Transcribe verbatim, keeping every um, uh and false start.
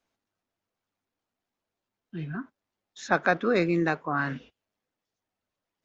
Sakatu egindakoan.